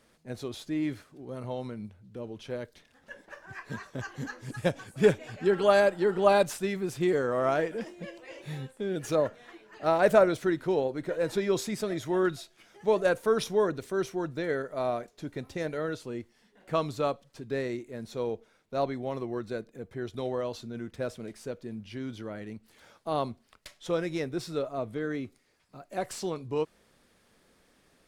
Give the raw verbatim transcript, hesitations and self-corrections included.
And so Steve went home and double-checked. yeah, yeah, you're glad you're glad Steve is here, all right? And so uh, I thought it was pretty cool. because And so you'll see some of these words. Well, that first word, the first word there, uh, to contend earnestly, comes up today. And so that'll be one of the words that appears nowhere else in the New Testament except in Jude's writing. Um, so, and again, this is a, a very uh, excellent book.